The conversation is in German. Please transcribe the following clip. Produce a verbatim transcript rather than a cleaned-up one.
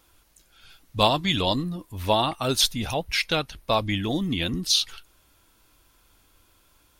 Babylon war als die Hauptstadt Babyloniens